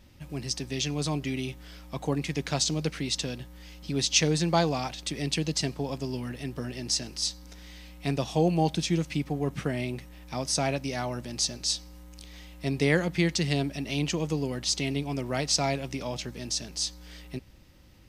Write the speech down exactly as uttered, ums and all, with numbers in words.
when his division was on duty, according to the custom of the priesthood, he was chosen by lot to enter the temple of the Lord and burn incense. And the whole multitude of people were praying outside at the hour of incense. And there appeared to him an angel of the Lord standing on the right side of the altar of incense. And